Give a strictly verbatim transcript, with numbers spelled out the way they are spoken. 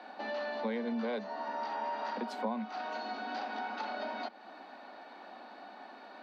Play it in bed. It's fun.